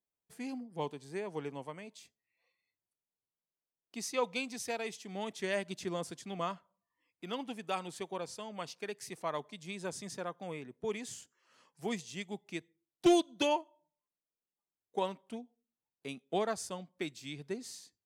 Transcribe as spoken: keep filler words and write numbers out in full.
afirmo, volto a dizer, vou ler novamente, que se alguém disser a este monte, ergue-te e lança-te no mar, e não duvidar no seu coração, mas crer que se fará o que diz, assim será com ele. Por isso, vos digo que tudo quanto em oração pedirdes,